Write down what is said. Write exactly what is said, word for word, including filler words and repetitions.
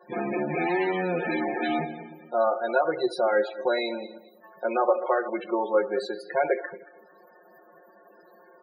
Uh, another guitarist playing another part which goes like this. It's kind of